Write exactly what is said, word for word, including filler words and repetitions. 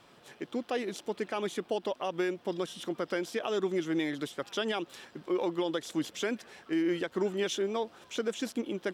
Tutaj spotykamy się po to, aby podnosić kompetencje, ale również wymieniać doświadczenia, oglądać swój sprzęt, jak również no, przede wszystkim integrować